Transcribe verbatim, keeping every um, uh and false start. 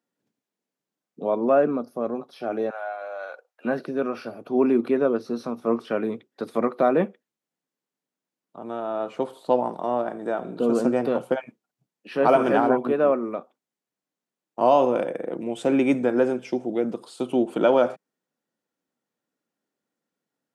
والله ما اتفرجتش عليه انا. ناس كتير رشحتهولي وكده بس لسه ما اتفرجتش عليه. انت اتفرجت عليه؟ انا شفته طبعا، اه يعني ده طب مسلسل يعني انت حرفيا شايفه عالم من حلو اعلام. وكده ولا لا؟ اه مسلي جدا، لازم تشوفه بجد. قصته في الاول